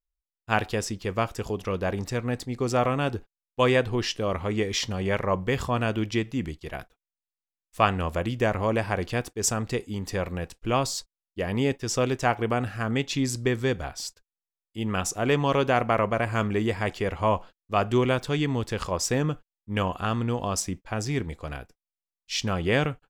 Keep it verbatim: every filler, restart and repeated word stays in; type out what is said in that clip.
هر کسی که وقت خود را در اینترنت می‌گذراند باید هشدارهای اشنایر را بخواند و جدی بگیرد. فناوری در حال حرکت به سمت اینترنت پلاس، یعنی اتصال تقریباً همه چیز به وب است. این مسئله ما را در برابر حمله هکرها و دولت‌های متخاصم ناامن و آسیب پذیر می‌کند. شنایر